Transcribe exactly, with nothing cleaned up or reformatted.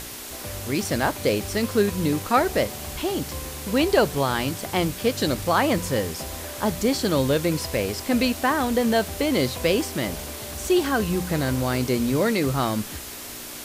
Recent updates include new carpet, paint, window blinds, and kitchen appliances. Additional living space can be found in the finished basement. See how you can unwind in your new home